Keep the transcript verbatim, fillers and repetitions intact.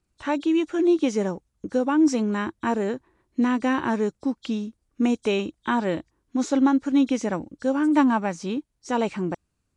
थागिबिफोरनि गेजेराव गोबां जेंना आरो नागा आरो कुकि, मेइतेइ आरो मुसलमानफोरनि गेजेराव गोबां दाङाबाजि जालायखांबाय।